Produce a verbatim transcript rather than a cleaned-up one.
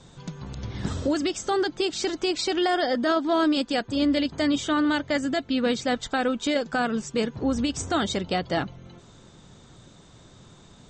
O'zbekistonda tekshir tekshirlar davom etyapti. Endilikda Nishon markazida pivo ishlab chiqaruvchi Carlsberg O'zbekiston shirkati